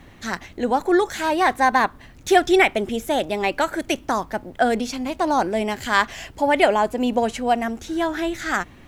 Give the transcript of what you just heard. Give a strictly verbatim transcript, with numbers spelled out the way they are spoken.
ค่ะหรือว่าคุณลูกค้าอยากจะแบบเที่ยวที่ไหนเป็นพิเศษยังไงก็คือติดต่อกับเออดิฉันได้ตลอดเลยนะคะเพราะว่าเดี๋ยวเราจะมีโบรชัวร์นำเที่ยวให้ค่ะ